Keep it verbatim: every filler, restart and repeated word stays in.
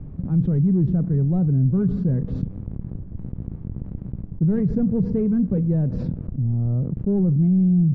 I'm sorry, Hebrews chapter eleven and verse six. It's a very simple statement, but yet uh, full of meaning